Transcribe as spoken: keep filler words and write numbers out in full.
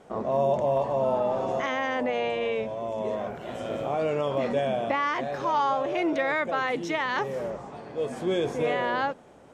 Oh, oh, oh. And a... Oh, I don't know about that. Bad call hinder by Jeff. Yeah. Little Swiss. Yeah.